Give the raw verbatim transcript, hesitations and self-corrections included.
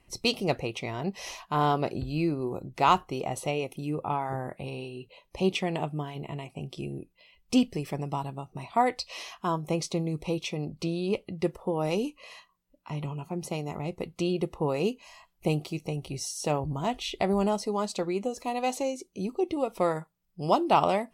Speaking of Patreon, um, you got the essay if you are a patron of mine, and I thank you deeply from the bottom of my heart. Um, thanks to new patron D. DePoy. I don't know if I'm saying that right, but D. DePoy. Thank you, thank you so much. Everyone else who wants to read those kind of essays, you could do it for one dollar.